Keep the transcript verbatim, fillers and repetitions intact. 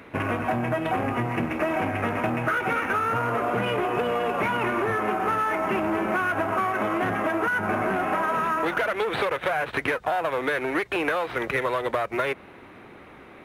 We've got to move sort of fast to get all of them in. Ricky Nelson came along about nine.